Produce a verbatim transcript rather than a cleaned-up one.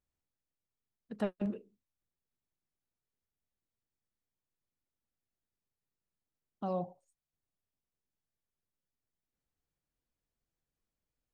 طب اه